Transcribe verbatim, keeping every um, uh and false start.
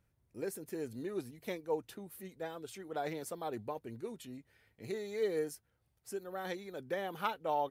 listen to his music. You can't go two feet down the street without hearing somebody bumping Gucci. And here he is sitting around here eating a damn hot dog